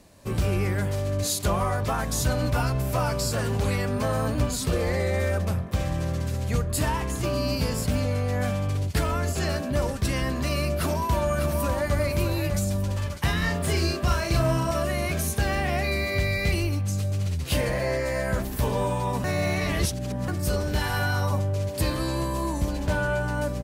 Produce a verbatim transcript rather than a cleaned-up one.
Here, Starbucks and Buttfucks and women's lib. Your taxi is here. Carcinogenic cornflakes, antibiotic steaks. Careful until now. Do not